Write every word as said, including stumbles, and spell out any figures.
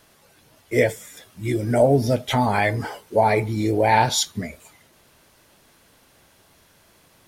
If you know the time, why do you ask me?